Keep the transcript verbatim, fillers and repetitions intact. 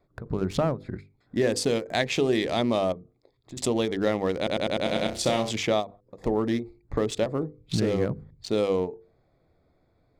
a couple other silencers. Yeah, so actually, I'm uh, just to lay the groundwork, uh, Silencer Shop Authority Pro Staffer. So, there you go. So